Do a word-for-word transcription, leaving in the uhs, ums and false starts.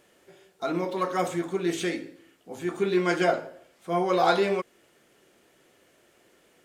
المطلقة في كل شيء وفي كل مجال، فهو العليم